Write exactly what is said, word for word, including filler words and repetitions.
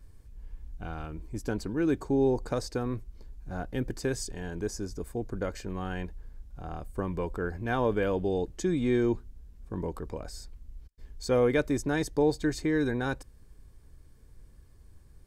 Um, he's done some really cool custom uh, impetus, and this is the full production line uh, from Boker, now available to you from Boker Plus. So we got these nice bolsters here. They're not